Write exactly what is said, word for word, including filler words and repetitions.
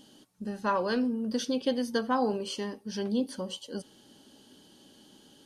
Bywałem, gdyż niekiedy zdawało mi się, że nicość